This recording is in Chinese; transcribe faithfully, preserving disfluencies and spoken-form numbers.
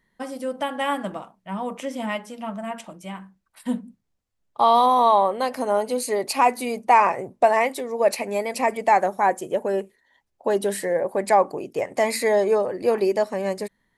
关系就淡淡的吧。然后我之前还经常跟他吵架。哦，那可能就是差距大，本来就如果差年龄差距大的话，姐姐会会就是会照顾一点，但是又又离得很远，就是。